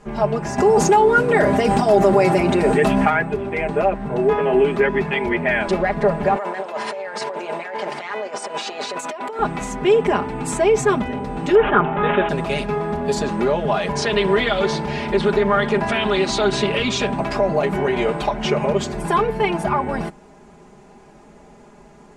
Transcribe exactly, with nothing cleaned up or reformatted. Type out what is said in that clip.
Public schools, no wonder they poll the way they do. It's time to stand up or we're going to lose everything we have. Director of Governmental Affairs for the American Family Association. Step up, speak up, say something, do something. This isn't a game. This is real life. Cindy Rios is with the American Family Association. A pro-life radio talk show host. Some things are worth